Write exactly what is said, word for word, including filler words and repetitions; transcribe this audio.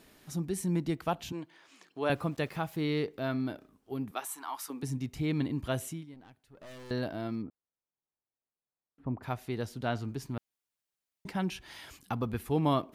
so ein bisschen mit dir quatschen, woher kommt der Kaffee ähm, und was sind auch so ein bisschen die Themen in Brasilien aktuell ähm, vom Kaffee, dass du da so ein bisschen was kannst. Aber bevor wir